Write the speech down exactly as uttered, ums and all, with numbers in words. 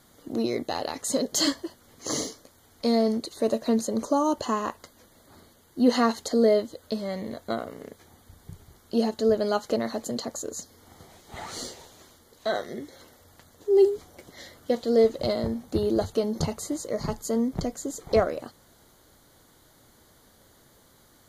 weird bad accent. And for the Crimson Claw pack, you have to live in, um, you have to live in Lufkin or Hudson, Texas. Um, link. You have to live in the Lufkin, Texas, or Hudson, Texas area.